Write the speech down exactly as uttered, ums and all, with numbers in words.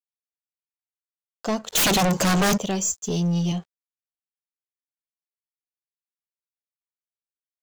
Как черенковать растения.